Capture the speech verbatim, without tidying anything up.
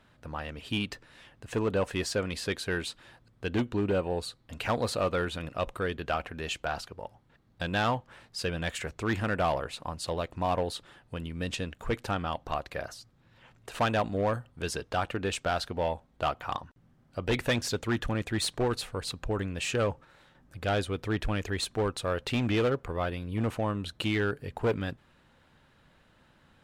the Miami Heat, the Philadelphia seventy-sixers, the Duke Blue Devils, and countless others in an upgrade to Doctor Dish basketball. And now, save an extra three hundred dollars on select models when you mention Quick Timeout Podcast. To find out more, visit D R dish basketball dot com. A big thanks to three twenty-three Sports for supporting the show. The guys with three twenty-three Sports are a team dealer providing uniforms, gear, equipment,